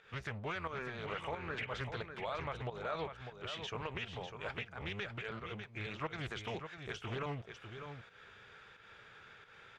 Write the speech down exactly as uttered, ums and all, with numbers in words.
Dicen, bueno, eh, Rejón es más intelectual, más moderado, pero si son lo mismo. A mí, a mí me, es lo que dices tú, estuvieron...